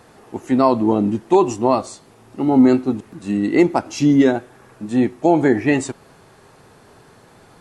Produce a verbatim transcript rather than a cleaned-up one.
o final do ano de todos nós um momento de empatia, de convergência.